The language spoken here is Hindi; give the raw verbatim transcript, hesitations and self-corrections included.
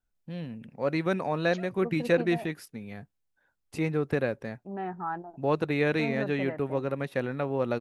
हम्म और इवन ऑनलाइन में कोई तो फिर टीचर भी क्या? फिक्स नहीं है, चेंज होते रहते हैं। नहीं, हाँ नहीं, बहुत रेयर ही चेंज है जो होते यूट्यूब रहते हैं। वगैरह में चैनल है ना वो अलग